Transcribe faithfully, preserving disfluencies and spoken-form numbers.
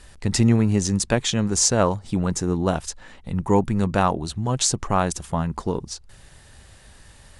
Continuing his inspection of the cell, he went to the left, and groping about was much surprised to find clothes.